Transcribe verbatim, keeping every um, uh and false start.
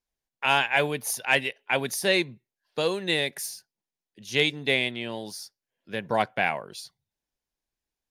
I, I would I, I would say Bo Nix, Jaden Daniels, then Brock Bowers.